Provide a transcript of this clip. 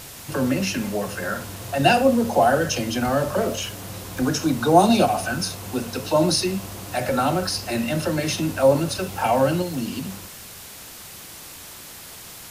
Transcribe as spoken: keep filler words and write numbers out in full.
information warfare, and that would require a change in our approach, in which we'd go on the offense with diplomacy, economics, and information elements of power in the lead,